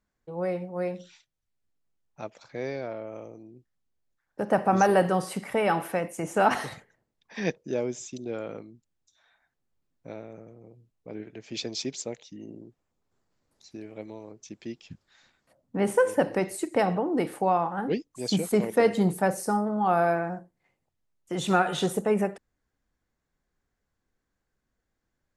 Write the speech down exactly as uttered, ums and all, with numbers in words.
Oui, oui. Après, euh, Toi, t'as pas je mal sais- la dent sucrée, en fait, c'est ça? il y a aussi le, euh, bah, le, le fish and chips hein, qui, qui est vraiment typique. Mais ça, ça peut Et- être super bon des fois, hein. Oui, bien Si sûr, c'est quand fait d'une façon, euh, je ne sais pas exactement